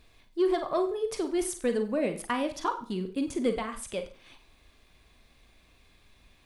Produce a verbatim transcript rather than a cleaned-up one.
You have only to whisper the words I have taught you into the basket,